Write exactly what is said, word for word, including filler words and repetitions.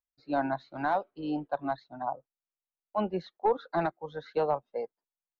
nacional i internacional, un discurs en acusació del fet.